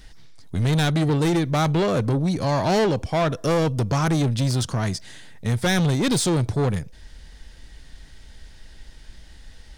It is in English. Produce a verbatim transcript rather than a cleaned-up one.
We may not be related by blood, but we are all a part of the body of Jesus Christ. And family, it is so important